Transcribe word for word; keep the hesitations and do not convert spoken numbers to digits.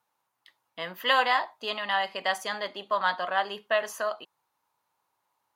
En flora, tiene una vegetación de tipo matorral disperso y